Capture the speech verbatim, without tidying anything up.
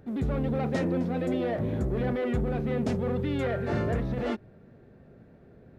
Bisogno che la sento in sale mie, vogliamo meglio che la senti pure tie, per essere